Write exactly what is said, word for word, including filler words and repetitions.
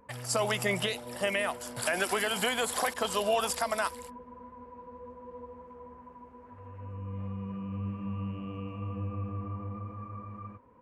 so we can get him out. And we're going to do this quick because the water's coming up.